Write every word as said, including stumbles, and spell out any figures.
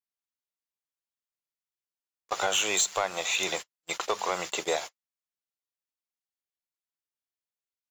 покажи испания фильм никто кроме тебя